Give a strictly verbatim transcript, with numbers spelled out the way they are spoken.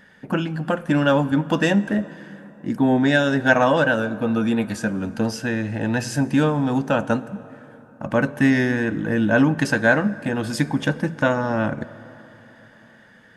con Linkin Park tiene una voz bien potente y como media desgarradora de- cuando tiene que serlo. Entonces, en ese sentido me gusta bastante. Aparte, el, el álbum que sacaron, que no sé si escuchaste, está